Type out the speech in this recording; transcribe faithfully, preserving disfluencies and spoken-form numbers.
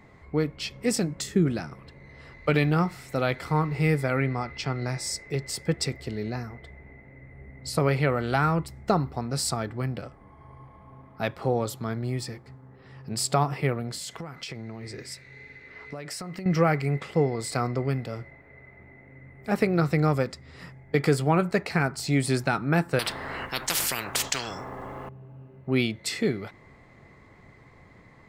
which isn't too loud, but enough that I can't hear very much unless it's particularly loud. So I hear a loud thump on the side window. I pause my music and start hearing scratching noises, like something dragging claws down the window. I think nothing of it, because one of the cats uses that method at the front door. We too